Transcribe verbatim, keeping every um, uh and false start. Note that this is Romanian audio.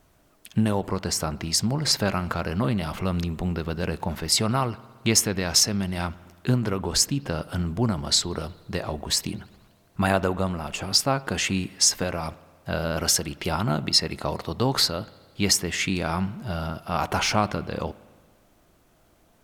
Neoprotestantismul, sfera în care noi ne aflăm din punct de vedere confesional, este de asemenea îndrăgostită în bună măsură de Augustin. Mai adăugăm la aceasta că și sfera uh, răsăritiană, Biserica Ortodoxă, este și ea uh, atașată de o